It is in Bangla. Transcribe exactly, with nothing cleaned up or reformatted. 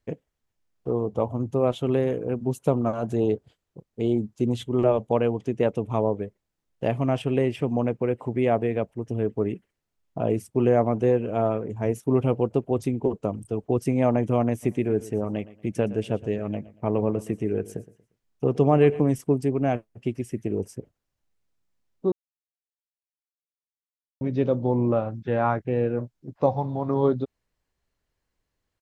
তো তখন তো আসলে বুঝতাম না যে এই জিনিসগুলা পরবর্তীতে এত ভাবাবে। তো এখন আসলে এইসব মনে পড়ে খুবই আবেগ আপ্লুত হয়ে পড়ি। আহ, স্কুলে আমাদের হাই স্কুল ওঠার পর তো কোচিং করতাম, তো কোচিং এ অনেক ধরনের স্মৃতি রয়েছে, অনেক টিচারদের সাথে অনেক ভালো ভালো স্মৃতি রয়েছে। তো তোমার এরকম স্কুল জীবনে আর কি কি স্মৃতি রয়েছে? তুমি যেটা বললা যে আগের, তখন মনে হয়